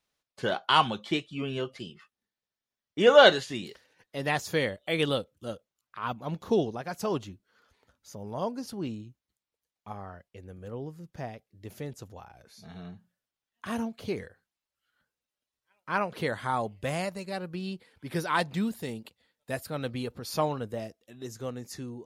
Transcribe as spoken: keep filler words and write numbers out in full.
to I'm going to kick you in your teeth. You love to see it. And that's fair. Hey, look, look, I'm, I'm cool. Like I told you, so long as we are in the middle of the pack defensive-wise, uh-huh. I don't care. I don't care how bad they got to be, because I do think that's going to be a persona that is going to